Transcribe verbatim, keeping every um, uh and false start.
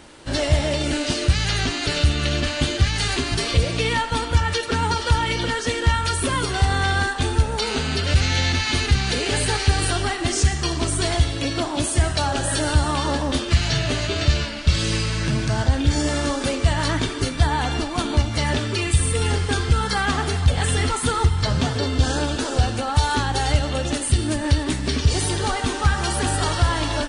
Peguei a vontade pra rodar e pra girar no salão. E essa dança vai mexer com você e com o seu coração. Não para não, vem cá, me dá tua mão, quero que sinta toda essa emoção. Tá falando agora, eu vou te ensinar. Esse noivo vai você só vai encontrar.